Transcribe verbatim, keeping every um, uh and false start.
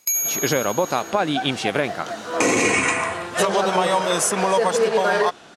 że robota pali im się w rękach. Zawody mają symulować typową